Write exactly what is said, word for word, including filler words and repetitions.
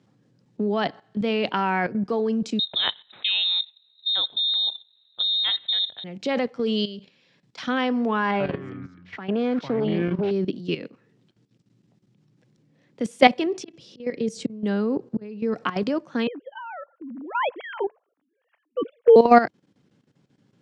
what they are going to energetically, time-wise, financially with you. The second tip here is to know where your ideal clients are right now before